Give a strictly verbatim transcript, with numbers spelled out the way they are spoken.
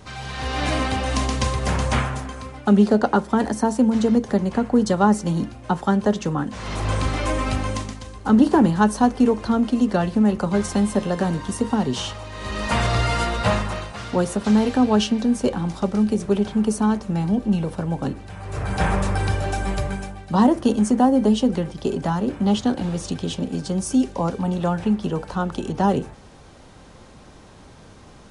America का अफगान असासे मुंजमद करने का कोई जवाज नहीं, अफगान तर्जुमान। अमेरिका में हादसात की रोकथाम के लिए गाड़ियों में अल्कोहल सेंसर लगाने की सिफारिश। वॉइस ऑफ अमेरिका वाशिंगटन से अहम खबरों के इस बुलेटिन के साथ मैं हूं नीलोफर मुगल। भारत के इंसदाद दहशतगर्दी के इदारे, नेशनल इन्वेस्टिगेशन एजेंसी और मनी लॉन्ड्रिंग की रोकथाम के इदारे